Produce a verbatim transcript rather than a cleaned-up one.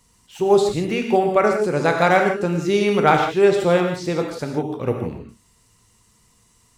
سُہ اوس ہندی قوم پرست رضاکارانہٕ تنظیٖم راشٹریہ سویم سیوک سنگھُک رُکُن۔